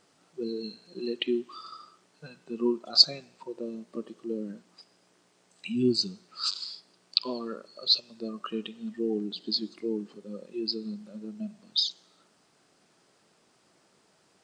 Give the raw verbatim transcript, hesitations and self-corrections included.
will let you uh, the role assigned for the particular user, or some other creating a role, specific role for the users and other members.